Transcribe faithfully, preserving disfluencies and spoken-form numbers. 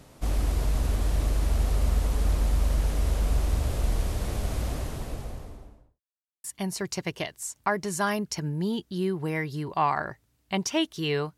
And certificates are designed to meet you where you are and take you